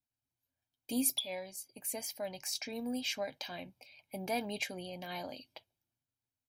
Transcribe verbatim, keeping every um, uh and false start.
These pairs exist for an extremely short time and then mutually annihilate.